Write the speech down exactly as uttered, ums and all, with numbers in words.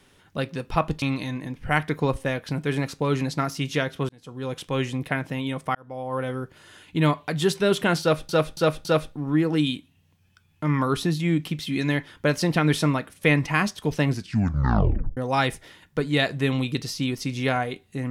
like the puppeting and, and practical effects. And if there's an explosion, it's not C G I explosion, it's a real explosion kind of thing, you know, fireball or whatever. You know, just those kind of stuff, stuff, stuff, stuff really immerses you, keeps you in there. But at the same time, there's some like fantastical things that you would know in real life, but yet then we get to see with C G I in